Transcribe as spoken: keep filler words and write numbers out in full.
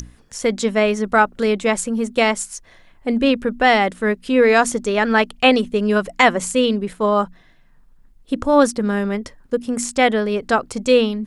said Gervais abruptly, addressing his guests, "and be prepared for a curiosity unlike anything you have ever seen before." He paused a moment, looking steadily at Doctor Dean.